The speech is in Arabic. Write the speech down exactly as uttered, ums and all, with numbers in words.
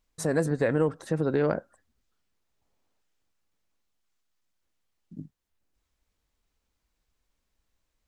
مثلا الناس بتعمله وبتشوفه تضييع وقت.